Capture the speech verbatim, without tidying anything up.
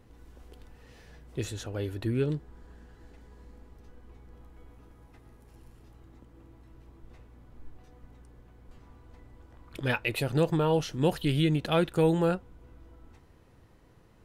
Dus het zal even duren. Maar ja, ik zeg nogmaals, mocht je hier niet uitkomen,